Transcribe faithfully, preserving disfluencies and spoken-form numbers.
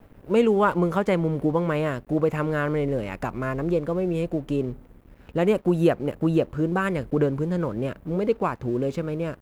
ไม่รู้ว่ามึงเข้าใจมุมกูบ้างไหมอ่ะกูไปทำงานมาเหนื่อยอ่ะกลับมาน้ำเย็นก็ไม่มีให้กูกินแล้วเนี่ยกูเหยียบเนี่ยกูเหยียบพื้นบ้านเนี่ยกูเดินพื้นถนนเนี่ยมึงไม่ได้กวาดถูเลยใช่ไหมเนี่ย